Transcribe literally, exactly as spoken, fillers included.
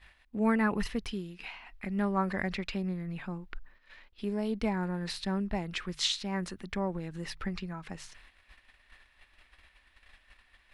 Worn out with fatigue, and no longer entertaining any hope, he lay down on a stone bench which stands at the doorway of this printing office.